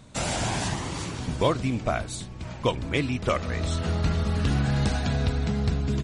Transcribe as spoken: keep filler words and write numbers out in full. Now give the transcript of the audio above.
Boarding Pass con Meli Torres.